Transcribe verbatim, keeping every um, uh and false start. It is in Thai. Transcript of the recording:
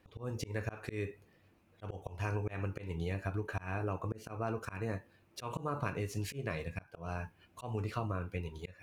โทษจริงๆนะครับคือระบบของทางโรงแรมมันเป็นอย่างนี้ครับลูกค้าเราก็ไม่ทราบว่าลูกค้าเนี่ยจองเข้ามาผ่านเอเจนซี่ไหนนะครับแต่ว่าข้อมูลที่เข้ามามันเป็นอย่างนี้ครับ